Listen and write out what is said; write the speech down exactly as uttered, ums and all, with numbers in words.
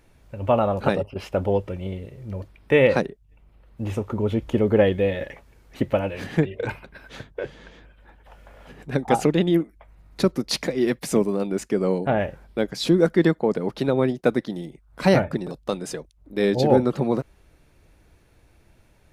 なんかバナナの形したボートに乗って、はい、時速ごじゅっキロぐらいで引っ張られるっていうなんかそれにちょっと近いエピソードなんですけど、はい、なんか修学旅行で沖縄に行った時にカヤックに乗ったんですよ。はい、で、自分の友達